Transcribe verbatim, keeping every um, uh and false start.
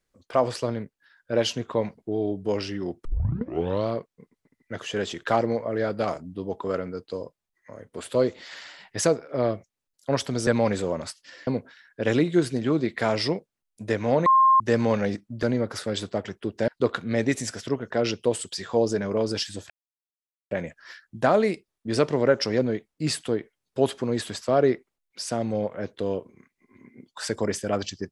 pravoslavnim rečnikom u Božiju, neko će reći karmu, ali ja da, duboko verujem da to ovaj, postoji. E sad, uh, ono što me demonizovanost. Religiozni ljudi kažu demoni, demoni, da nima kad smo već dotakli tu temu, dok medicinska struka kaže to su psihoze, neuroze, šizofrenija. Da li je zapravo reč o jednoj istoj, potpuno istoj stvari, samo eto, se koriste različiti